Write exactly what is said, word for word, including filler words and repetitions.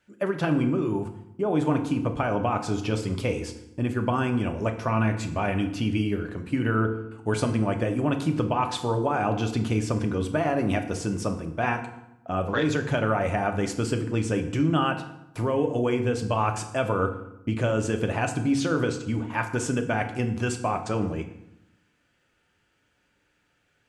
Every time we move, you always want to keep a pile of boxes just in case. And if you're buying, you know, electronics, you buy a new T V or a computer or something like that, you want to keep the box for a while just in case something goes bad and you have to send something back. Uh, the right. laser cutter I have, they specifically say, do not throw away this box ever, because if it has to be serviced, you have to send it back in this box only.